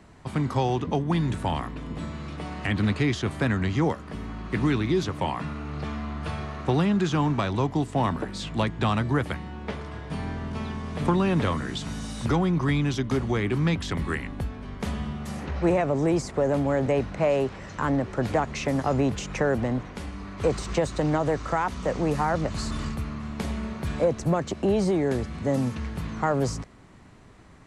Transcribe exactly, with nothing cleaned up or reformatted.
often called a wind farm. And in the case of Fenner, New York, it really is a farm. The land is owned by local farmers like Donna Griffin. For landowners, going green is a good way to make some green. We have a lease with them where they pay on the production of each turbine. It's just another crop that we harvest. It's much easier than harvest